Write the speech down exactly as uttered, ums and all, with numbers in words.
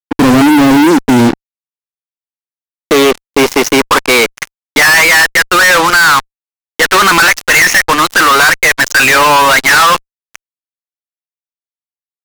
probando ahí. Y... Sí, sí, sí, sí, porque ya, ya, ya tuve una, ya tuve una mala experiencia con un celular que me salió dañado.